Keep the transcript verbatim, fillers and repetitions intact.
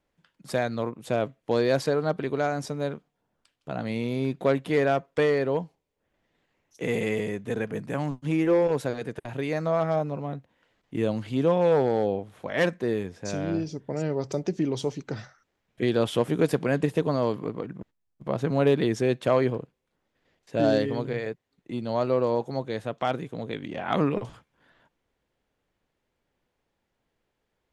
O sea, no, o sea, podría ser una película de Adam Sandler para mí cualquiera, pero eh, de repente da un giro, o sea, que te estás riendo, ajá, normal, y da un giro fuerte, o Sí, sea, se pone bastante filosófica. filosófico y se pone triste cuando el papá se muere y le dice, chao, hijo. O sea, es como Sí, que, y no valoró como que esa parte, y como que diablo.